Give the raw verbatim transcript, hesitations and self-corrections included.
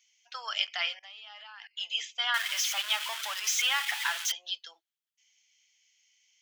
eta Hendaiara iristean Espainiako poliziak hartzen ditu.